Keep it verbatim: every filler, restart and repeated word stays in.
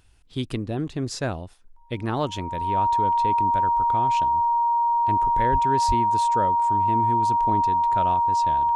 He condemned himself, acknowledging that he ought to have taken better precaution, and prepared to receive the stroke from him who was appointed to cut off his head.